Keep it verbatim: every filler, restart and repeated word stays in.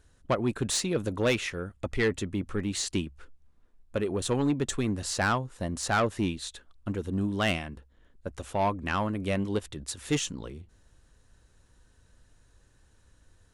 What we could see of the glacier appeared to be pretty steep, but it was only between the south and southeast, under the new land, that the fog now and again lifted sufficiently